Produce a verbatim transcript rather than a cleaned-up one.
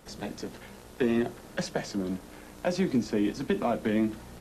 Perspective, being a specimen. As you can see, it's a bit like being